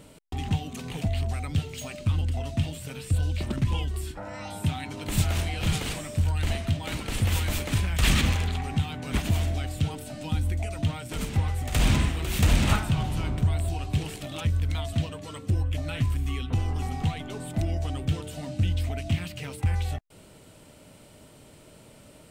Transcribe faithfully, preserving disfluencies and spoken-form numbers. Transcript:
Behold the poacher at a mulch like I'm a little post at a soldier and bolt. Sign of the time we allowed when a primate climb with a spine with attack. An eye but a bug like swamps and vines to get a rise out of rocks and vines. Top type price what a cost of life. The mouse water on a fork and knife and the allure isn't right. No score on a war torn beach with a cash cow's action.